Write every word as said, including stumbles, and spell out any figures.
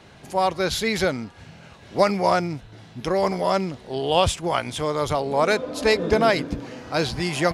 for the season. one one, drawn one, lost one. So there's a lot at stake tonight as these young